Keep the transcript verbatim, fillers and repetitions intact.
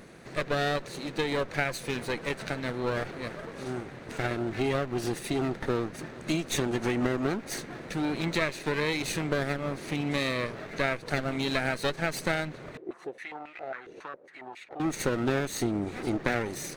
about either your past films, like Etkan Avoir. Yeah. Uh, I'm here with a film called Each and Every Moment. تو این جشنواره ایشون با همون فیلم در تمامی لحظات هستند. It's a film I shot in a school for nursing in Paris.